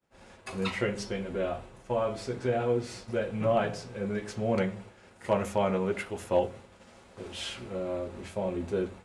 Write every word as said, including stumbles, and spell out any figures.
And then Trent spent about five or six hours that night and the next morning trying to find an electrical fault, which uh, we finally did.